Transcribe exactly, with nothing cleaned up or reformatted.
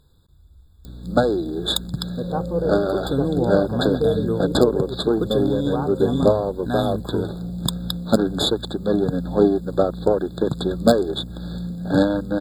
maze uh, that uh, a total of three million and would involve about uh, one hundred sixty million in wheat and about forty, fifty in maize. And uh,